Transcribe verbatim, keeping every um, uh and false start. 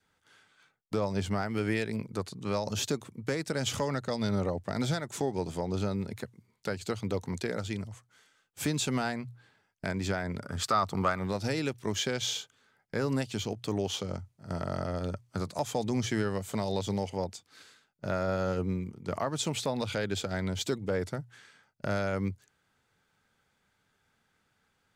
dan is mijn bewering dat het wel een stuk beter en schoner kan in Europa. En er zijn ook voorbeelden van. Er zijn, ik heb een tijdje terug een documentaire gezien over Finse mijn. En die zijn in staat om bijna dat hele proces heel netjes op te lossen. Uh, met het afval doen ze weer van alles en nog wat. Uh, de arbeidsomstandigheden zijn een stuk beter. Um,